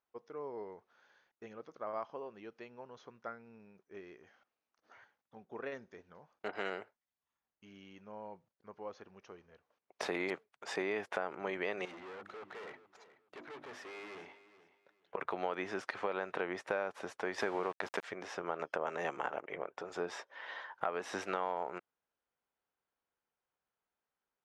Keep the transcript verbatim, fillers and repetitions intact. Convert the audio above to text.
Otro, en el otro trabajo donde yo tengo no son tan eh, concurrentes, ¿no? Ujú. Y no, no puedo hacer mucho dinero. Sí, sí, está muy bien y yo creo que, yo creo que sí, por como dices que fue la entrevista, estoy seguro que este fin de semana te van a llamar, amigo. Entonces, a veces no,